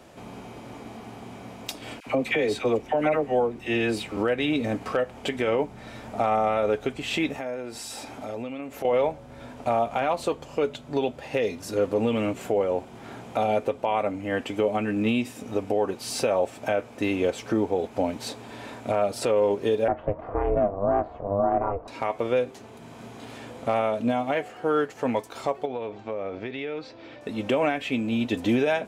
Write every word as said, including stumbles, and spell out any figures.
Okay, so the formatter board is ready and prepped to go. Uh, the cookie sheet has aluminum foil. Uh, I also put little pegs of aluminum foil uh, at the bottom here to go underneath the board itself at the uh, screw hole points. Uh, so it actually kind of rests right on top of it. Uh, now I've heard from a couple of uh, videos that you don't actually need to do that.